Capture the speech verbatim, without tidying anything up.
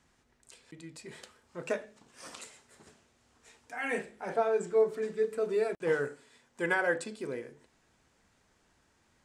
You do too. Okay. Darn it! I thought it was going pretty good till the end. They're they're not articulated.